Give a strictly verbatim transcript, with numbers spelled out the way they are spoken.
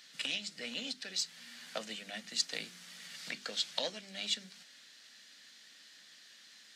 against the histories of the United States, because other nations